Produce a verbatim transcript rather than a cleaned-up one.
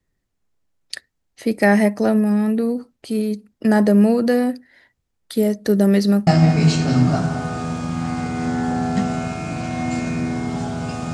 Ficar reclamando que nada muda, que é tudo a mesma